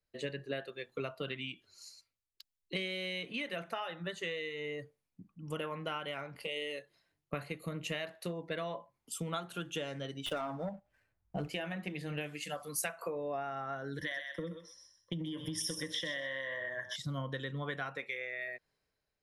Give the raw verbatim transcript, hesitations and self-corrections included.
Jared Leto, che è quell'attore lì. E io in realtà invece volevo andare anche qualche concerto, però su un altro genere, diciamo. Ultimamente mi sono riavvicinato un sacco al rap, quindi ho visto che c'è ci sono delle nuove date che